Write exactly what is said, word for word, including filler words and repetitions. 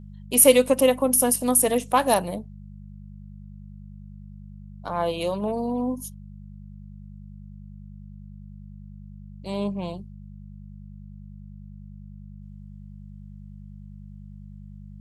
E seria o que eu teria condições financeiras de pagar, né? Aí eu não. Uhum.